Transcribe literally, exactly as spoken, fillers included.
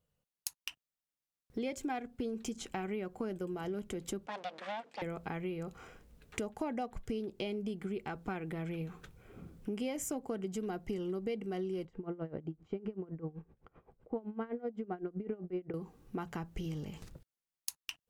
Liet mar piny tich ariyo koidho malo to chopo digri piero ariyo, to kodok piny en digri apar gariyo. Ngeso kod Jumapil nobed maliet moloyo odiechienge modong'. Kuom mano jumano biro bedo maka pile.